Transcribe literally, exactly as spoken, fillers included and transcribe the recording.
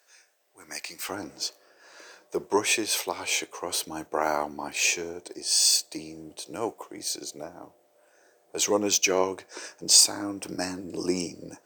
We're making friends. The brushes flash across my brow, my shirt is steamed, no creases now. As runners jog and sound men lean,